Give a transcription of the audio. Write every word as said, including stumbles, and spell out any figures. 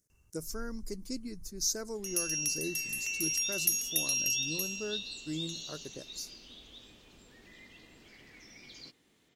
The firm continued through several reorganizations to its present form as Muhlenberg Greene Architects.